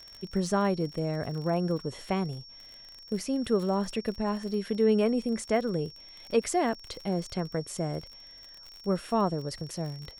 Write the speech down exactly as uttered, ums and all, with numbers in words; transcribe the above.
He presided there and wrangled with Fanny, who seemed to have lost her capacity for doing anything steadily, except, as Temperance said, where father was concerned.